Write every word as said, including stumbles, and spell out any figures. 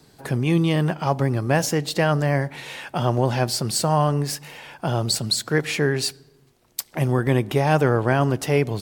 communion. I'll bring a message down there. Um, we'll have some songs, um, some scriptures, and we're going to gather around the tables.